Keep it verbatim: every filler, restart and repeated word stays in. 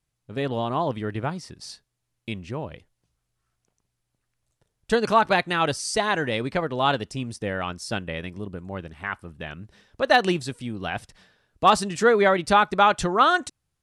Available on all of your devices. Enjoy. Turn the clock back now to Saturday. We covered a lot of the teams there on Sunday. I think a little bit more than half of them. But that leaves a few left. Boston, Detroit, we already talked about. Toronto